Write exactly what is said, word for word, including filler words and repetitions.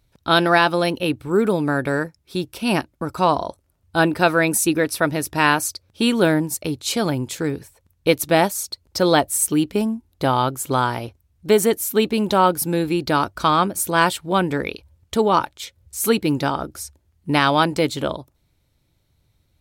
Unraveling a brutal murder he can't recall. Uncovering secrets from his past, he learns a chilling truth. It's best to let sleeping dogs lie. Visit sleepingdogsmovie.com slash Wondery to watch Sleeping Dogs, now on digital.